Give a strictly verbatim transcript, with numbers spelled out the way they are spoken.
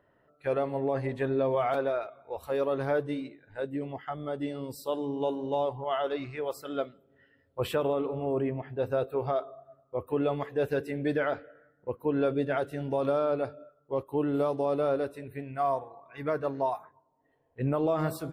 كلام الله جل وعلا، وخير الهدي هدي محمد صلى الله عليه وسلم، وشر الأمور محدثاتها، وكل محدثة بدعة، وكل بدعة ضلالة، وكل ضلالة في النار. عباد الله، إن الله سبحانه